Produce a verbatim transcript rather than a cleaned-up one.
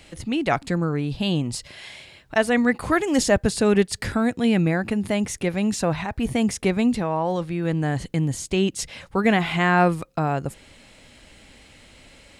With me, Doctor Marie Haynes. As I'm recording this episode, it's currently American Thanksgiving, so happy Thanksgiving to all of you in the in the States. We're going to have uh, the